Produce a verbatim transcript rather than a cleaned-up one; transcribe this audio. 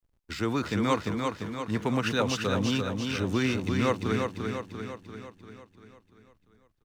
живых и мертвых, не помышлял, что они живые и мертвые.